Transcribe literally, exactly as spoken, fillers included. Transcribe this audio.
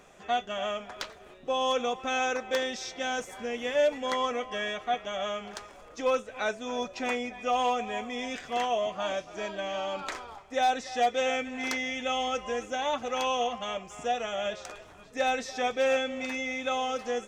حقم بال و پر بشکسته مرغ حقم جز از او کیدان میخواهد دلم در شب میلاد زهرا همسرش در شب میلاد